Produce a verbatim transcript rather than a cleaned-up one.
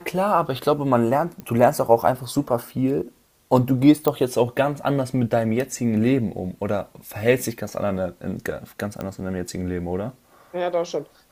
klar, aber ich glaube, man lernt, du lernst doch auch einfach super viel und du gehst doch jetzt auch ganz anders mit deinem jetzigen Leben um oder verhältst dich ganz anders, ganz anders in deinem jetzigen Leben, oder? Ja, doch schon.